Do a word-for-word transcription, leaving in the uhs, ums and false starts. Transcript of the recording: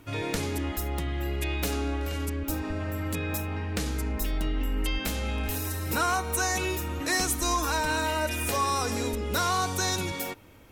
Nothing is too hard for you. Nothing